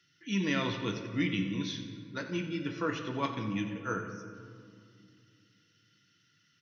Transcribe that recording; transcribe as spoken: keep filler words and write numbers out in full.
emails with greetings, let me be the first to welcome you to Earth.